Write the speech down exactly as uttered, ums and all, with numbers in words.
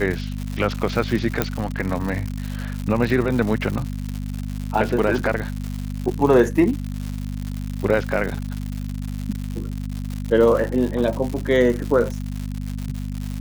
pues las cosas físicas como que no me no me sirven de mucho, ¿no? Ah, es pura es, descarga. ¿Puro de Steam? Pura descarga. Pero en, en la compu, ¿qué, qué juegas?